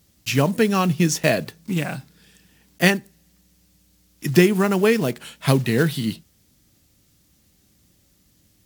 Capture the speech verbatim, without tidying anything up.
jumping on his head. Yeah. And they run away like, how dare he?